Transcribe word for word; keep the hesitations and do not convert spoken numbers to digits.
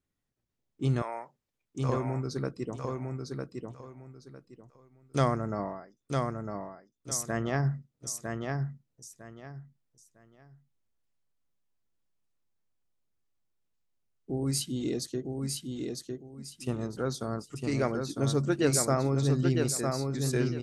Y no, y todo el mundo no, se la tiró, todo el mundo se la tiró, todo el mundo se la tiró. No, no, no, ay, no, no, no, ay. Extraña, extraña, extraña, extraña. Uy, sí, es que, uy, sí, es que, uy, sí, tienes razón, porque digamos, nosotros ya estábamos en límites, y ustedes